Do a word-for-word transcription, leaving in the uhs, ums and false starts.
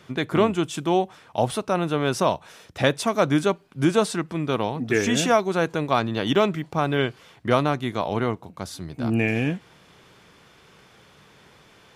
근데 그런 음. 조치도 없었다는 점에서 대처가 늦었, 늦었을 뿐더러 네. 쉬쉬하고자 했던 거 아니냐 이런 비판을 면하기가 어려울 것 같습니다. 네.